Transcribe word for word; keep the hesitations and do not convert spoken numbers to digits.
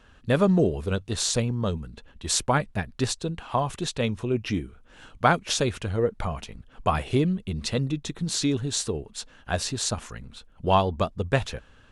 Never more than at this same moment, despite that distant, half-disdainful adieu, vouchsafed to her at parting, by him intended to conceal his thoughts as his sufferings, while but the better